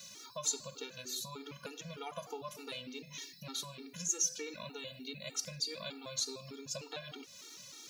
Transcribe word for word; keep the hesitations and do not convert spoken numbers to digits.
of superchargers, so it will consume a lot of power from the engine, so increases strain on the engine, expensive and noise. So during some time it will